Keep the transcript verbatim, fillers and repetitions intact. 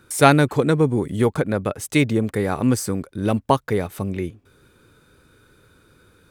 ꯁꯥꯟꯅ ꯈꯣꯠꯅꯕꯕꯨ ꯌꯣꯛꯈꯠꯅꯕ ꯁ꯭ꯇꯦꯗꯤꯌꯝ ꯀꯌꯥ ꯑꯃꯁꯨꯡ ꯂꯝꯄꯥꯛ ꯀꯌꯥ ꯐꯪꯂꯤ꯫